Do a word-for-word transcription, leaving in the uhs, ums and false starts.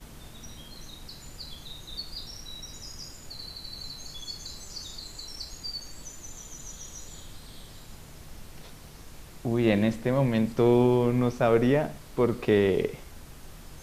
Uy, en este momento no sabría porque